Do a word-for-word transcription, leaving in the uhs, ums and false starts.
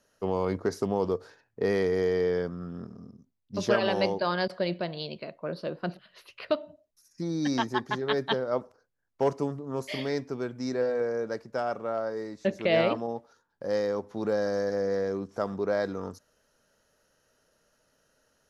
come in questo modo. Ehm, Oppure la diciamo, McDonald's con i panini, che quello sarebbe fantastico. sì, semplicemente ah, porto un- uno strumento per dire la chitarra e ci Ok. suoniamo, eh, oppure il tamburello, non so.